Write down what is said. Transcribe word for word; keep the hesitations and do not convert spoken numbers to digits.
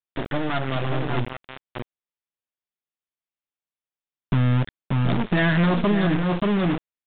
يعني وصلنا وصلنا